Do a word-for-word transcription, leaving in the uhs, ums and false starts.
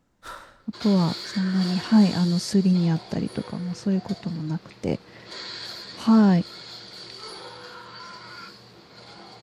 あとはそんなに、はい、あの、すりにあったりとかもそういうこともなくて、はい。